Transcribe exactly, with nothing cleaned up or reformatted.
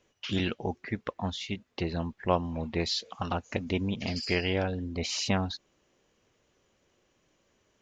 Il occupe ensuite des emplois modestes à l'Académie impériale des sciences.